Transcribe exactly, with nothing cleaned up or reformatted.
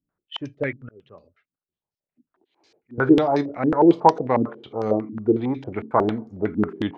should take note of? You know, I, I always talk about um, the need to define the good future.